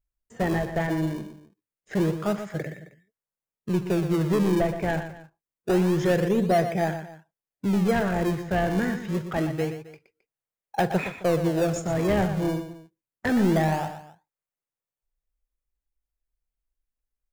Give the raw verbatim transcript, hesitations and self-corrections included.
سنة في القفر لكي يذلك ويجربك ليعرف ما في قلبك، أتحفظ وصاياه أم لا؟